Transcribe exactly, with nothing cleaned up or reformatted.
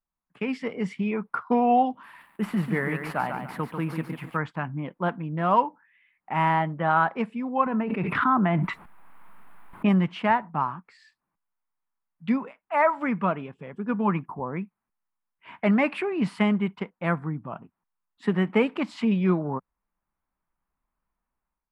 Keisha is here. Cool. This is very exciting. So please, if it's your first time here, let me know. And uh, if you want to make a comment in the chat box, do everybody a favor. Good morning, Corey. And make sure you send it to everybody so that they can see your work.